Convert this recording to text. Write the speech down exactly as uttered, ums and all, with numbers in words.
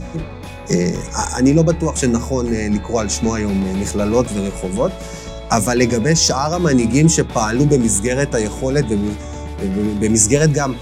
אני לא בטוח שנכון לקרוא על שמו היום מכללות ורחובות, אבל לגבי שאר המנהיגים שפעלו במסגרת היכולת ובמסגרת גם